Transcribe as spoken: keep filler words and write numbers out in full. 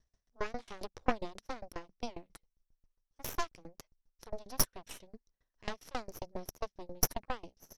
one had a pointed van-dyke beard. A second, from the description, I fancied must have been Mister Gryce.